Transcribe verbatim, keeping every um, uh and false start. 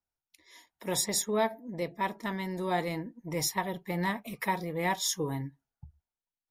Prozesuak departamenduaren desagerpena ekarri behar zuen.